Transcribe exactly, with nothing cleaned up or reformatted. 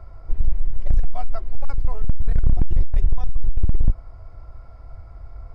Que hace falta cuatro.